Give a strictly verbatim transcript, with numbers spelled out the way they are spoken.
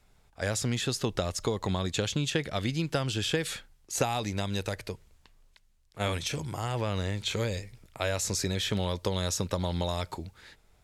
A ja som išiel s tou táckou ako malý čašníček a vidím tam, že šéf sáli na mňa takto. A oni, čo máva, ne? Čo je? A ja som si nevšimol, ale to, ja som tam mal mláku.